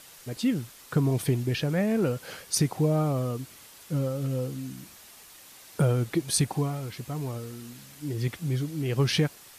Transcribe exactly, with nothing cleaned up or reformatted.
Mathilde, comment on fait une béchamel, c'est quoi, euh, euh, euh, c'est quoi, je sais pas moi, mes, mes, mes recherches